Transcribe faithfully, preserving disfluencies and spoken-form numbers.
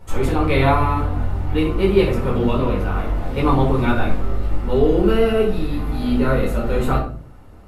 隨時諗記啊！呢呢啲嘢其實佢冇講到，其實係起碼冇半價定，冇咩意義㗎。其實對出。